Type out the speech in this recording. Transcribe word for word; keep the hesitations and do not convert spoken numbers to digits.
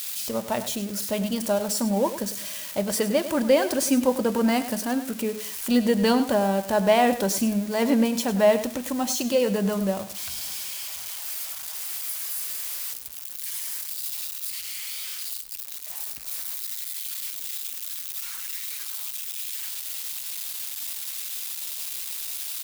Tem uma parte, os pedinhos, tá, elas são ocas. Aí você vê por dentro, assim, um pouco da boneca, sabe? Porque aquele dedão tá, tá aberto, assim, levemente aberto, porque eu mastiguei o dedão dela.